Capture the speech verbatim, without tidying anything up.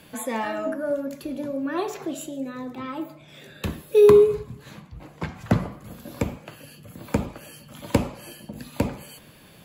So I'm going to do my squishy now, guys.